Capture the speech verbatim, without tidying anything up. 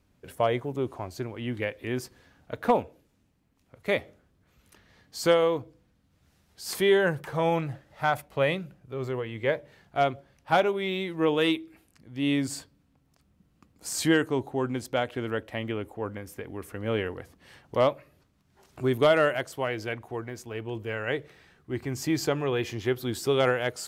At phi equal to a constant, what you get is a cone. Okay, so sphere, cone, half plane, those are what you get. Um, how do we relate these spherical coordinates back to the rectangular coordinates that we're familiar with? Well, we've got our x, y, z coordinates labeled there, right? We can see some relationships. We've still got our x,